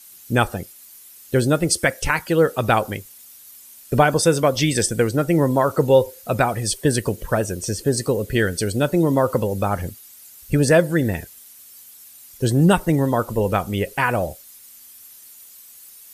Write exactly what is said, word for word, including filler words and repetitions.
Nothing. There's nothing spectacular about me. The Bible says about Jesus that there was nothing remarkable about his physical presence, his physical appearance. There was nothing remarkable about him. He was every man. There's nothing remarkable about me at all.